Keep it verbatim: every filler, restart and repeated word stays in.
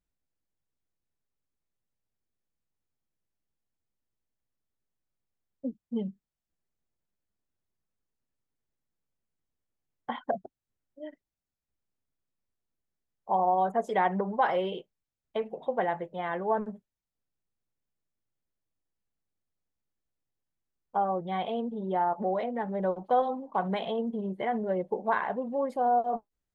Ừm. Ồ, sao chị đoán đúng vậy? Em cũng không phải làm việc nhà luôn. Ở nhà em thì à, bố em là người nấu cơm, còn mẹ em thì sẽ là người phụ họa vui vui cho